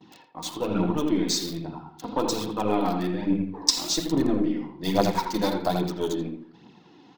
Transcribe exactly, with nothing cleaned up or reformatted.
수달러 무릎이었습니다. 첫 번째 수달러 안에는 씨 뿌리는 미역, 네 가지 각기 다른 땅이 두려진